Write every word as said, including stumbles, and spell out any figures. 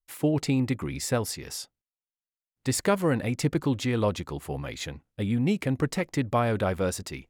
fourteen degrees Celsius. Discover an atypical geological formation, a unique and protected biodiversity,